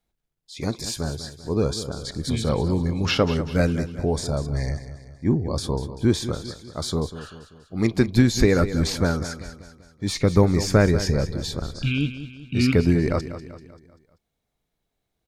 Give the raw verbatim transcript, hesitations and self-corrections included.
Så jag är inte svensk. Vadå är jag svensk? Liksom så här, och då min morsa var ju väldigt på så här med, jo alltså du är svensk. Alltså om inte du säger att du är svensk, hur ska de i Sverige säga att du är svensk? Hur ska du... Att,